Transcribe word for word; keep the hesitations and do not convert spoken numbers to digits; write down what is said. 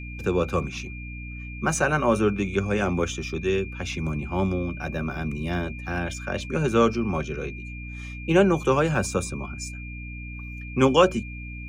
ارتباطا میشیم. مثلا آزردگی های انباشته شده، پشیمانی هامون، عدم امنیت، ترس، خشم یا هزار جور ماجرای دیگه. اینا نقطه های حساس ما هستن. نقاطی